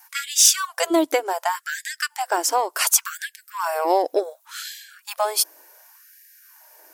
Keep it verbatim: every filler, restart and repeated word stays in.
딸이 시험 끝날 때마다 만화 카페 가서 같이 만화 보고 와요. 어, 이번 시...